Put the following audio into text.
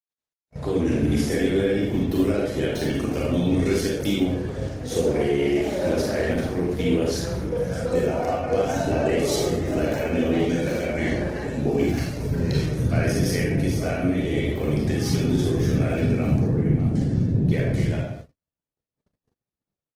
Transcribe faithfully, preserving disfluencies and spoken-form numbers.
Con el Ministerio de Agricultura ya se encontramos muy receptivo sobre las cadenas productivas de la papa, la leche, la carne bovina y la carne bovina. Parece ser que están eh, con intención de solucionar el gran problema que aquela